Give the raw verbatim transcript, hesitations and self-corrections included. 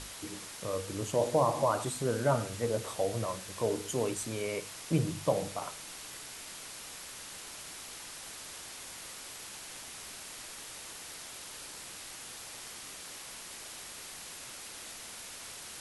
呃，比如说画画，就是让你这个头脑能够做一些运动吧。